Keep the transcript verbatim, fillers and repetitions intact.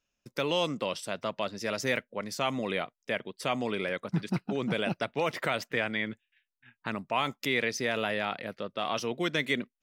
sitten Lontoossa ja tapasin siellä serkkuani Samulia, terkut Samulille, joka tietysti kuuntelee tätä podcastia, niin hän on pankkiiri siellä ja, ja tota, asuu kuitenkin